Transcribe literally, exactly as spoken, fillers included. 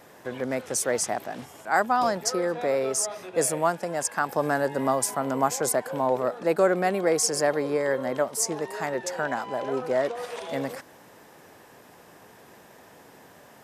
to make this race happen. Our volunteer base is the one thing that's complimented the most from the mushers that come over. They go to many races every year and they don't see the kind of turnout that we get in the